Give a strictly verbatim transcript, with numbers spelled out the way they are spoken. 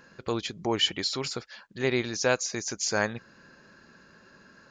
получат больше ресурсов для реализации социальных